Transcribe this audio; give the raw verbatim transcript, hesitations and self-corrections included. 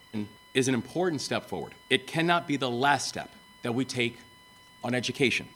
is an important step forward. It cannot be the last step that we take on education.